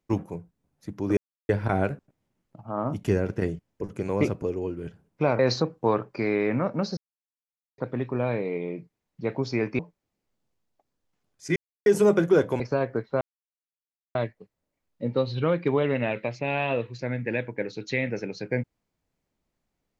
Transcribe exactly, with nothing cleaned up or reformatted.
truco. Si pudieras viajar y Ajá. quedarte ahí, porque no vas a Sí, poder volver. claro, eso porque no, no sé si esta película de Jacuzzi del tiempo. Sí, es una película de cómics. Exacto, exacto. Entonces, no es que vuelven al pasado, justamente a la época de los ochentas, de los setenta.